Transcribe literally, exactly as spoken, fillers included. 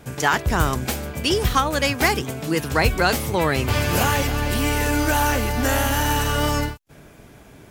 dot com. Be holiday ready with Rite Rug Flooring. Right here, right now.